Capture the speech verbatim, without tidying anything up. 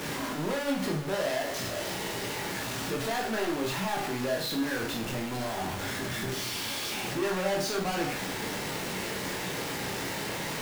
willing to bet that that man was happy that Samaritan came along. You ever had somebody